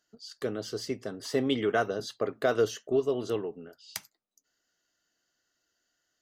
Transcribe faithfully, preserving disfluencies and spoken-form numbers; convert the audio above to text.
que necessiten ser millorades per cadascú dels alumnes.